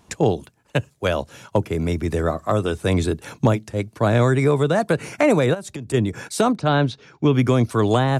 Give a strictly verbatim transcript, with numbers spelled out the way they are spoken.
told. Well, okay, maybe there are other things that might take priority over that. But anyway, let's continue. Sometimes we'll be going for laughs